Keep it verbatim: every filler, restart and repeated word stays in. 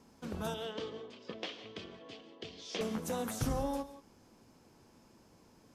Sometimes strong.